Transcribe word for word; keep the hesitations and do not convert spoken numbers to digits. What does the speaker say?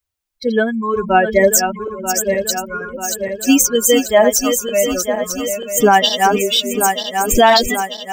To learn more about Dell's please visit Dell's slash slash slash slash